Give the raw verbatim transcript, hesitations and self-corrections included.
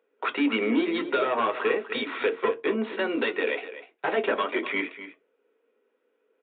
Coûtez des milliers de dollars en frais, puis vous ne faites pas une scène d'intérêt. Avec la banque Q.